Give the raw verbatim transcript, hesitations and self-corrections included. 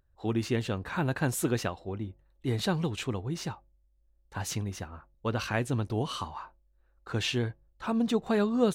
狐狸先生看了看四个小狐狸，脸上露出了微笑。他心里想啊，我的孩子们多好啊，可是他们就快要饿